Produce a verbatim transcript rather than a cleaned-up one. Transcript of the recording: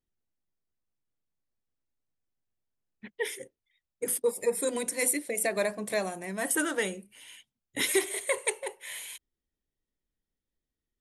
Eu fui, eu fui muito recifense agora contra ela, né? Mas tudo bem.